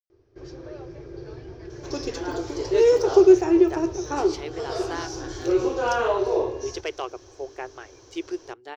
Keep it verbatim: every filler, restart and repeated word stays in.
ใช้เวลาสร้างหรือจะไปต่อกับโครงการใหม่ที่เพิ่งทำได้